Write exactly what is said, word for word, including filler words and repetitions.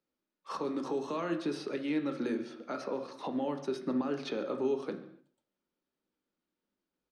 Chun na chomhghairdeas a dhéanamh libh as ó chomórtas na mailte a bhuachan.